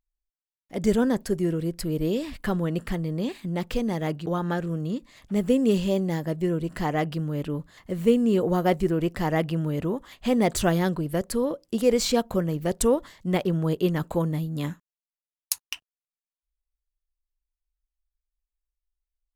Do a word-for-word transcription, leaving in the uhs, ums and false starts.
Ndĩrona tũthiũrũrĩ twĩrĩ, kamwe nĩ kanene na kena rangi wa maruni, na thĩinĩ hena gathiũrũrĩ ka rangi mwerũ. Thĩinĩ wa gathiũrũrĩ ka rangi mwerũ, hena triangle ithatũ, igĩrĩ cia kona ithatũ na ĩmwe ĩna kona inya.